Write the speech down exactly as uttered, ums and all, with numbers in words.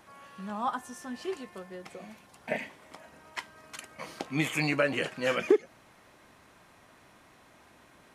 No, a co sąsiedzi powiedzą? Mistrzu nie będzie, nie będzie.